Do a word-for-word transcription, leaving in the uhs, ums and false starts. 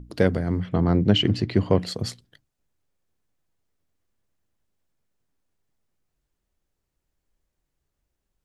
كتابة يا عم، احنا ما عندناش ام سي كيو خالص اصلا.